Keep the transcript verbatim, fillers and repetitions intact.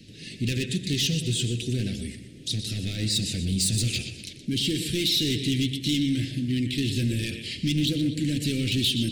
Il avait toutes les chances de se retrouver à la rue, sans travail, sans famille, sans argent. Monsieur Friss a été victime d'une crise de nerfs, mais nous avons pu l'interroger ce matin.